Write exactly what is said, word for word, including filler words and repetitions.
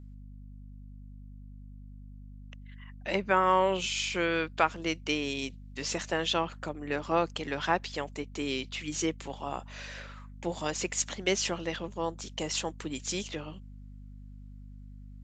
Eh ben, je parlais des de certains genres comme le rock et le rap qui ont été utilisés pour, heu, pour, heu, s'exprimer sur les revendications politiques,